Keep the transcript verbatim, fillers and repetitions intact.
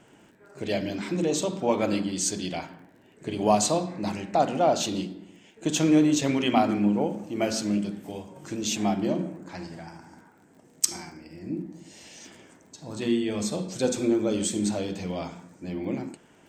그리하면 하늘에서 보화가 내게 있으리라. 그리고 와서 나를 따르라 하시니 그 청년이 재물이 많음으로 이 말씀을 듣고 근심하며 가니라. 아멘. 자, 어제에 이어서 부자 청년과 예수님 사이의 대화 내용을 함께